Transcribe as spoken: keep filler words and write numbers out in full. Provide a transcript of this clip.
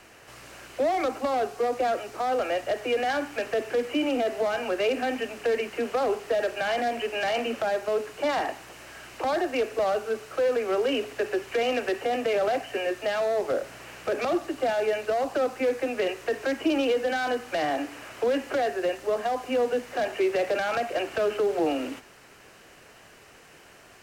Warm applause broke out in Parliament at the announcement that Pertini had won with eight hundred thirty-two votes out of nine hundred ninety-five votes cast. Part of the applause was clearly relief that the strain of the ten-day election is now over. But most Italians also appear convinced that Pertini is an honest man who, as president, will help heal this country's economic and social wounds.